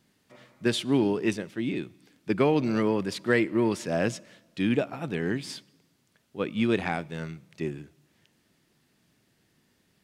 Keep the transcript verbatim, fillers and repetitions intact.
This rule isn't for you. The golden rule, this great rule says, do to others what you would have them do